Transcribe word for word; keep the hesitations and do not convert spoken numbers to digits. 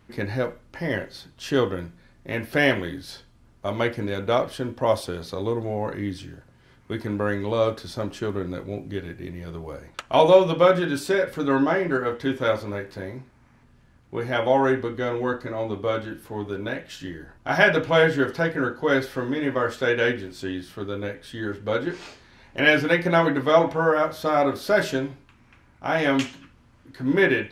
can help parents, children, and families by making the adoption process a little more easier. We can bring love to some children that won't get it any other way. Although the budget is set for the remainder of two thousand eighteen, we have already begun working on the budget for the next year. I had the pleasure of taking requests from many of our state agencies for the next year's budget, and as an economic developer outside of session, I am committed